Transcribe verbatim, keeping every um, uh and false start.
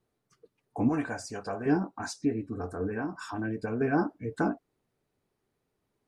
Komunikazio taldea, azpiegitura taldea, janari taldea eta